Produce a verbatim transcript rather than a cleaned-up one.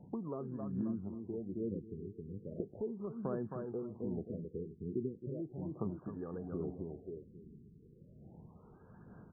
We love to use and share this information, but please refrain from editing the conversation from the studio on a